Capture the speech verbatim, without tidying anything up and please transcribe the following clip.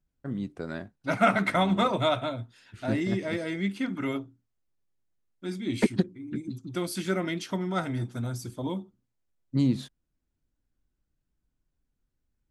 marmita, né? Calma lá. Aí, aí, aí me quebrou. Mas, bicho, e- então você geralmente come marmita, né? Você falou? Isso.